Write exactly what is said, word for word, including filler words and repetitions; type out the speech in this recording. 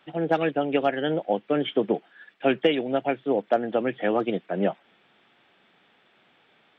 현상을 변경하려는 어떤 시도도 절대 용납할 수 없다는 점을 재확인했다며